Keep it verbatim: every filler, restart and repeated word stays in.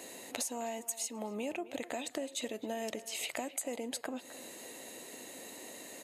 посылается всему миру при каждой очередной ратификации Римского